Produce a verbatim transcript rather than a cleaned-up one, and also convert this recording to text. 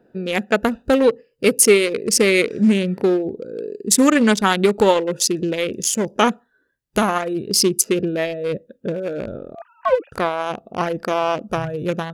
miekkatappelu, että se, se niinku, suurin osa on joko ollut silleen sota, tai sit silleen öö, aikaa, aikaa tai jotain